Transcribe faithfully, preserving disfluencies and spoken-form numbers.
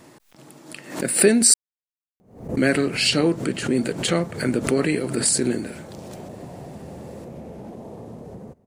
A thin strip of metal showed between the top and the body of the cylinder.